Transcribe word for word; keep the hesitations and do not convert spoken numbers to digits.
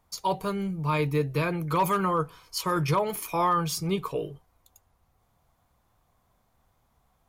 opened by the then Governor Sir John Farnes Nicoll.